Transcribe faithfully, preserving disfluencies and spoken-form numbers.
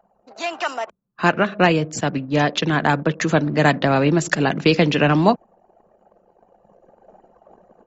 Har'a raayyaa ittisa biyyaa cinaa dhaabbachuufan gara addabaabii masqalaa dhufee kan jiran ammoo